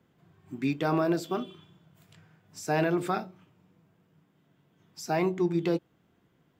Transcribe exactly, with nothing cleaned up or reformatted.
beta minus one sine alpha sign to beta